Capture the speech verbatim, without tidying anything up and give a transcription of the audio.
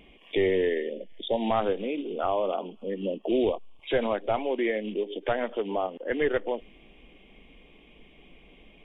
que son más de mil ahora en Cuba. Se nos están muriendo, se están enfermando. Es mi responsabilidad.